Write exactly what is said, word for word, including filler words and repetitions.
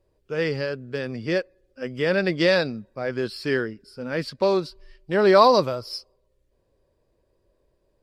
They had been hit again and again by this series, and I suppose nearly all of us